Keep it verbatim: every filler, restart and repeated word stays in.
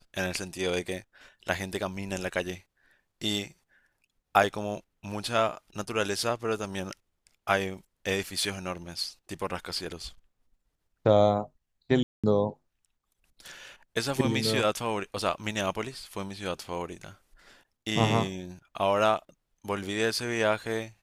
en el sentido de que la gente camina en la calle y hay como mucha naturaleza, pero también hay edificios enormes, tipo rascacielos. Está, qué lindo, Esa qué fue mi lindo. ciudad favorita, o sea, Minneapolis fue mi ciudad favorita. Ajá. Y ahora volví de ese viaje